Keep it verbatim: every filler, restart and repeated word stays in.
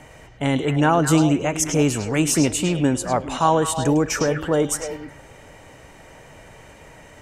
And acknowledging the X K's racing achievements are polished door tread plates